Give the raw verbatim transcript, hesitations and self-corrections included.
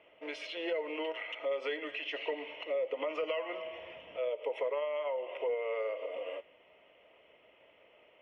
مصری او نور ځایونو کې چې کوم د منځه لاړل په فراه او په